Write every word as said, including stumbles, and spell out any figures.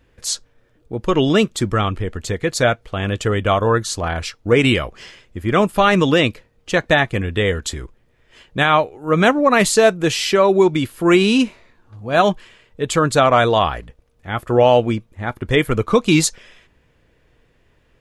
We'll put a link to Brown Paper Tickets at planetary.org slash radio. If you don't find the link, check back in a day or two. Now, remember when I said the show will be free? Well, it turns out I lied. After all, we have to pay for the cookies.